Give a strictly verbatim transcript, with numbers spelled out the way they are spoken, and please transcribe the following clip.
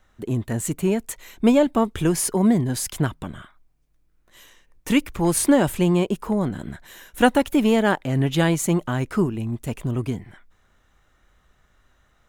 intensitet med hjälp av plus- och minusknapparna. Tryck på snöflinge-ikonen för att aktivera Energizing Eye Cooling-teknologin.